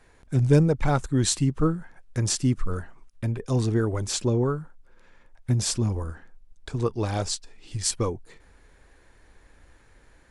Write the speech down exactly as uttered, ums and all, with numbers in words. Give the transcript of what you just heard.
And then the path grew steeper and steeper, and Elzevir went slower and slower, till at last he spoke.